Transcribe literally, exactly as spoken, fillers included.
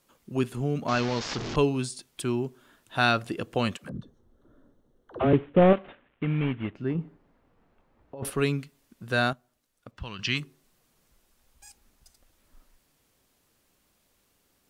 with whom I was supposed to have the appointment. I start immediately offering the apology